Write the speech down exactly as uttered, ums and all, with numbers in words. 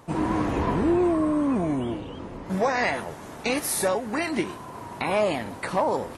Ooh. Wow, it's so windy and cold.